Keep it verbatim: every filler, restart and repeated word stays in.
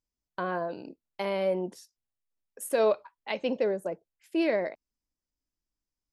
Um, and so I think there was like fear